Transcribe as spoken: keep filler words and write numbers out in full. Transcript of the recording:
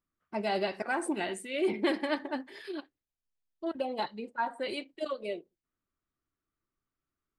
Agak-agak keras nggak sih? Udah nggak di fase itu gitu.